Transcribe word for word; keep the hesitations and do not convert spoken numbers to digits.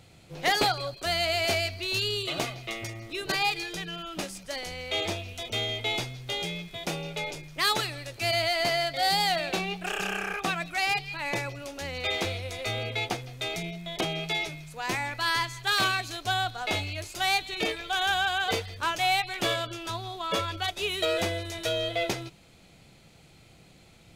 Hello, baby, you made a little mistake. Now we're together, what a great pair we'll make. Swear by stars above, I'll be a slave to your love. I'll never love no one but you.